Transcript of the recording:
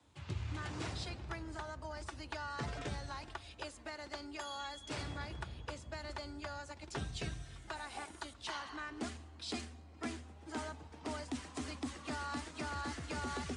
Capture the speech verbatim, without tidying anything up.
My milkshake brings all the boys to the yard, and they're like, it's better than yours. Damn right, it's better than yours. I could teach you, but I have to charge. My milkshake brings all the boys to the yard, yard, yard.